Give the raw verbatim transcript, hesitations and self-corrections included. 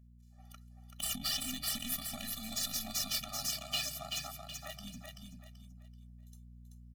Zuständig für die Verpfeifung ist das Wasserstraße Berlin, Berlin, Berlin, Berlin.